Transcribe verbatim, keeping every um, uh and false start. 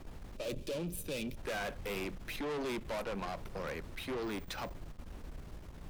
But I don't think that a purely bottom-up or a purely top